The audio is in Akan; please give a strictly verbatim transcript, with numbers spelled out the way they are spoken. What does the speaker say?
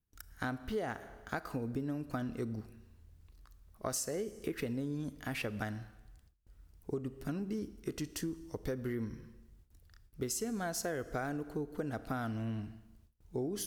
Ampea aka obi no nkwan egu. Osɛe etwa n'enyi ahwɛ ban. Odupan bi etutu opɛbrim. Besia ma asare paa no koko na paano mu.